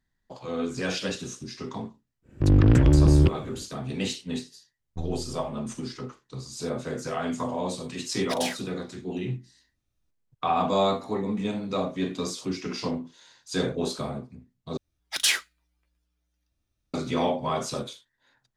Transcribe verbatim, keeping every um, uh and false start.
Auch äh, sehr schlechte Frühstücker. Sonst hast du, da gibt es dann hier nicht, nicht große Sachen am Frühstück. Das ist sehr, fällt sehr einfach aus und ich zähle auch zu der Kategorie. Aber Kolumbien, da wird das Frühstück schon sehr groß gehalten. Also die Hauptmahlzeit.